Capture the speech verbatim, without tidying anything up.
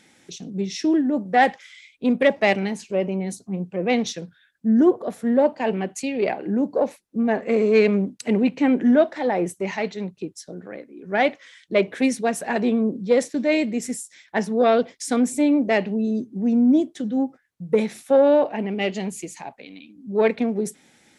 We should look that in preparedness, readiness, or in prevention. Look of local material, look of, um, and we can localize the hygiene kits already, right? Like Chris was adding yesterday, this is as well something that we, we need to do before an emergency is happening, working with